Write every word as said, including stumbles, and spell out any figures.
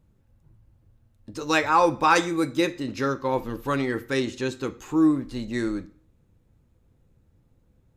Like, I'll buy you a gift and jerk off in front of your face just to prove to you